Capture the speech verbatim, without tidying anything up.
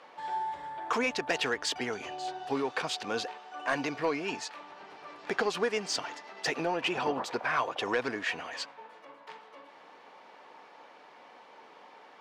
Create a better experience for your customers and employees. Because with Insight, technology holds the power to revolutionize.